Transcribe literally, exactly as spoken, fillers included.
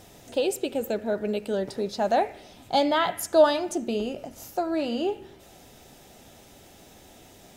case because they're perpendicular to each other, and that's going to be three